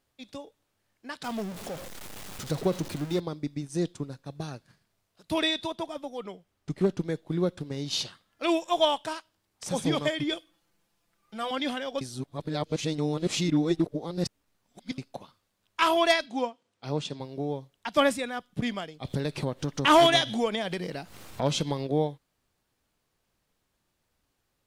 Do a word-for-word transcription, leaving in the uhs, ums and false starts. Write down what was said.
itu na kamuhuko. Tutakuwa tukirudia mabibi zetu na kabaga. Tuli tu tukavugono. Tukiwa tumekuliwa tumeisha. Leo ogoka sasa helio na wani hale ogo hapo hapo shenyo ne shiru ejo ku ane gikwa. Ahore guo. Aoshe manguo. Atolesi na primary. Apeleke watoto. Ahore guo ne aderera. Aoshe manguo.